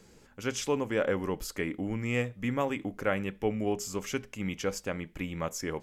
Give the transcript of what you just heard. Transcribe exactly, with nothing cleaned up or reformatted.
že členovia Európskej únie by mali Ukrajine pomôcť so všetkými časťami prijímacieho